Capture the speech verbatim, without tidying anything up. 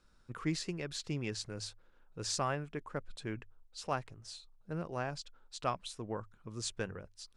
Increasing abstemiousness, the sign of decrepitude, slackens, and at last stops the work of the spinnerets.